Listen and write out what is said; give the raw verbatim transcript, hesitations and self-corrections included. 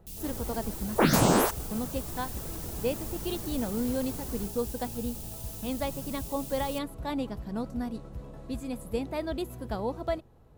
することができます。この結果、データセキュリティの運用に割くリソースが減り、潜在的なコンプライアンス管理が可能となり、ビジネス全体のリスクが大幅に